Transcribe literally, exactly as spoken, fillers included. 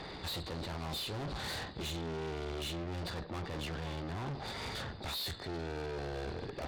à cette intervention. J'ai eu un traitement qui a duré un an parce que la